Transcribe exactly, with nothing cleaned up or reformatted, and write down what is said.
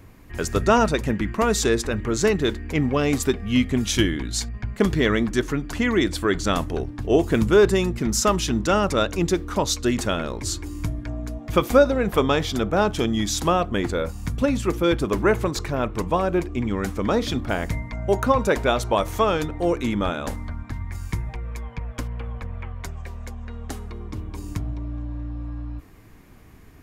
as the data can be processed and presented in ways that you can choose, comparing different periods, for example, or converting consumption data into cost details. For further information about your new smart meter, please refer to the reference card provided in your information pack or contact us by phone or email.